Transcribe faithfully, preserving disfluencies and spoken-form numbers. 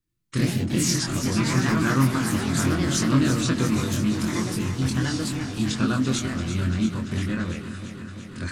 trece veces se hablaron para instalando su instalando su avión ahí por primera vez.